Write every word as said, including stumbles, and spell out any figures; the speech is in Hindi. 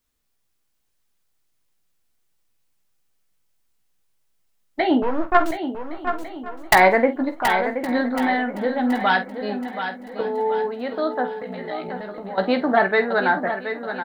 नहीं वो सब नहीं वो सब नहीं आएगा। देख तुझे कागज की जो तूने जैसे हमने बात की, तो ये तो सस्ते मिल जाएंगे तेरे को बहुत, ये तो घर पे भी बना सकते, घर पे भी बना